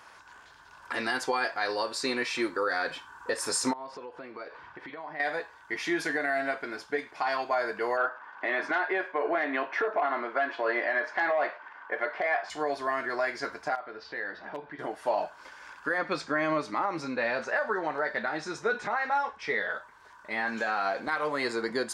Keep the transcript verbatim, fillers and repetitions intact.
And that's why I love seeing a shoe garage. It's the smallest little thing, but if you don't have it, your shoes are going to end up in this big pile by the door. And it's not if, but when. You'll trip on them eventually. And it's kind of like if a cat swirls around your legs at the top of the stairs. I hope you don't fall. Grandpas, grandmas, moms and dads, everyone recognizes the timeout chair. And uh, not only is it a good